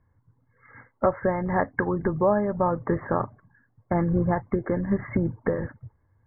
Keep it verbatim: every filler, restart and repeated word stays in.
A friend had told the boy about the shop, and he had taken his seat there.